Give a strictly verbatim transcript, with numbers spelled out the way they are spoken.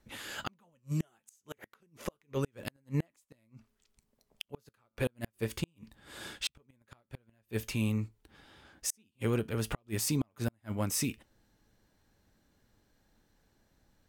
I'm going nuts. Like, I couldn't fucking believe it. And then the next thing was the cockpit of an F fifteen. She put me in the cockpit of an F fifteen C. It would have, it was probably a C model because I only had one seat.